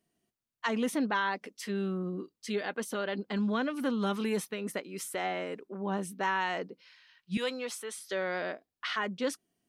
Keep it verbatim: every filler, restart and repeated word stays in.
I listened back to to your episode, and, and one of the loveliest things that you said was that you and your sister had just